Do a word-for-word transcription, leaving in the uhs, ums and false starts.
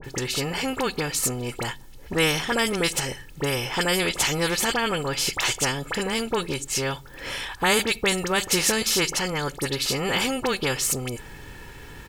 누리신 행복이었습니다. 네, 하나님의 자, 네, 하나님의 자녀를 사랑하는 것이 가장 큰 행복이지요. 아이빅밴드와 지선씨의 찬양을 들으신 행복이었습니다.